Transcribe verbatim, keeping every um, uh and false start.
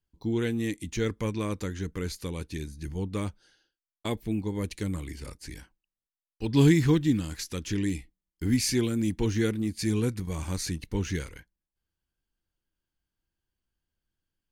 kúrenie i čerpadlá, takže prestala tiecť voda a fungovať kanalizácia. Po dlhých hodinách stačili vysilení požiarníci ledva hasiť požiare.